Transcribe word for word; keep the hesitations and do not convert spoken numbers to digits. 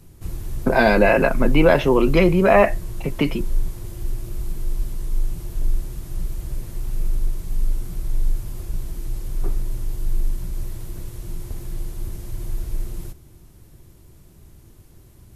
لا لا لا، ما دي بقى شغل جاي، دي بقى حتتي.